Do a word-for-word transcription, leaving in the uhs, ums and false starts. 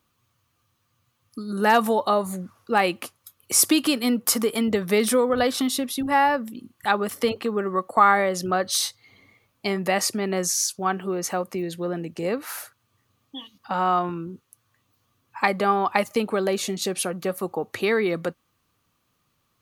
level of like speaking into the individual relationships you have, I would think it would require as much investment as one who is healthy is willing to give. Um, I don't, I think relationships are difficult, period, but